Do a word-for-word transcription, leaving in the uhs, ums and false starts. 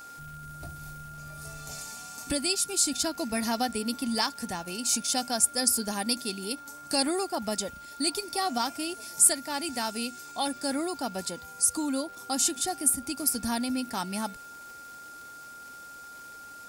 प्रदेश में शिक्षा को बढ़ावा देने के लाख दावे, शिक्षा का स्तर सुधारने के लिए करोड़ों का बजट, लेकिन क्या वाकई सरकारी दावे और करोड़ों का बजट स्कूलों और शिक्षा की स्थिति को सुधारने में कामयाब